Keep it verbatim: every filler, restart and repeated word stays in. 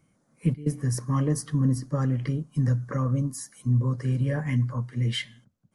It is the smallest municipality in the province in both area and population.